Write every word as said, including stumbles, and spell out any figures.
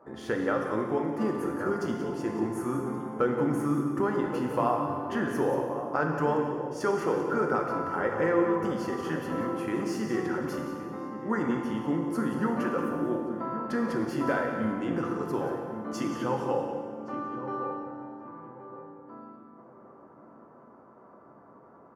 沈阳恒光电子科技有限公司，本公司专业批发、制作、安装、销售各大品牌 L E D 显示屏全系列产品，为您提供最优质的服务，真诚期待与您的合作，请稍后。